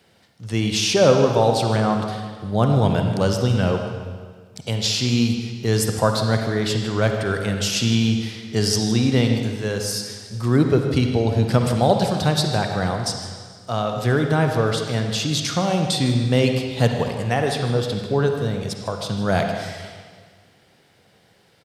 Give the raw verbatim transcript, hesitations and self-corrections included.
The show revolves around one woman, Leslie Knope, and she is the Parks and Recreation Director, and she is leading this group of people who come from all different types of backgrounds, uh, very diverse, and she's trying to make headway, and that is her most important thing, is Parks and Rec.